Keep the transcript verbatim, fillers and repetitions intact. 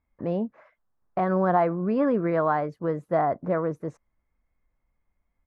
me. And what I really realized was that there was this